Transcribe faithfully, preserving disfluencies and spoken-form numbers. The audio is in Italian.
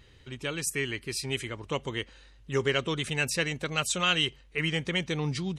Saliti alle stelle, che significa purtroppo che gli operatori finanziari internazionali evidentemente non giudicano